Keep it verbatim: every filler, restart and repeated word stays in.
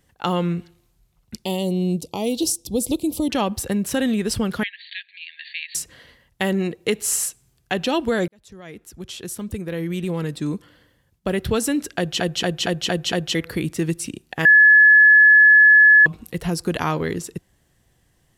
Um, and I just was looking for jobs, and suddenly this one kind of slapped me in the face. And it's a job where I get to write, which is something that I really want to do, but it wasn't a judge, a judge, a judge, creativity. And it has good hours. It